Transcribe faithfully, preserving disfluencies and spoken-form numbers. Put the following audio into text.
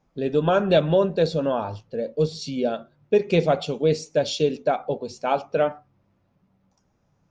Le domande a monte sono altre, ossia: perché faccio questa scelta o quest'altra?